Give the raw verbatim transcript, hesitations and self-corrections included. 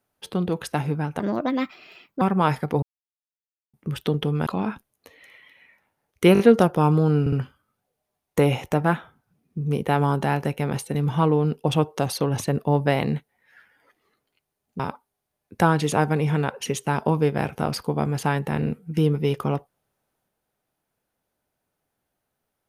Tuntuuko sitä hyvältä? Mulla mä Varmaan ehkä puhun. Musta tuntuu mekaa. Tietyllä tapaa mun tehtävä, mitä mä oon täällä tekemässä, niin mä haluan osoittaa sulle sen oven. Ja tää on siis aivan ihana, siis tää ovivertauskuva. Mä sain tän viime viikolla